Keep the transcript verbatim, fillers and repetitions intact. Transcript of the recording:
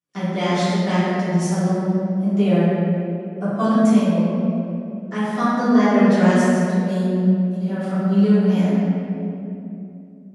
I dashed back into the salon, and there, upon a table, I found the letter addressed to me in her familiar hand.